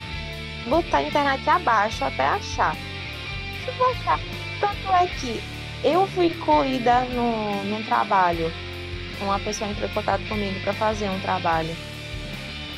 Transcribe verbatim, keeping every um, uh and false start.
botar a internet abaixo até achar. Eu vou achar. Tanto é que eu fui incluída no, num trabalho. Uma pessoa entrou em contato comigo para fazer um trabalho.